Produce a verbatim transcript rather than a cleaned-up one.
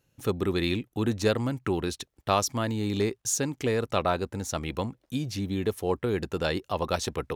ഫെബ്രുവരിയിൽ ഒരു German tourist ടാസ്മാനിയയിലെ saint Clare തടാകത്തിന് സമീപം ഈ ജീവിയുടെ ഫോട്ടോ എടുത്തതായി അവകാശപ്പെട്ടു.